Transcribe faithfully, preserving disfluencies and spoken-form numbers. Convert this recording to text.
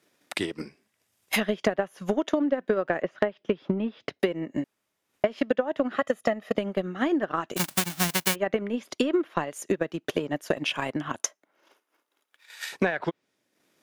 geben. Herr Richter, das Votum der Bürger ist rechtlich nicht bindend. Welche Bedeutung hat es denn für den Gemeinderat in Grünheide, der ja demnächst ebenfalls über die Pläne zu entscheiden hat? Naja, gut.